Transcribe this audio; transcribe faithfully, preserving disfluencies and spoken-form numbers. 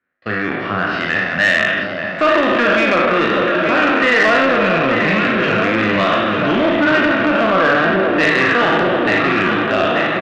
というお話ですね。佐藤教授曰く、大抵バイオリンの研究者というのはどのくらいの深さまで潜って餌を取ってくるのか、